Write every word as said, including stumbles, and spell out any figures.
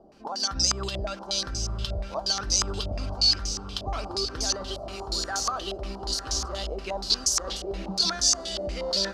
Wanna me you will not think. Wanna me you will be teeth. One good me I let the people that value. Say it can be sexy.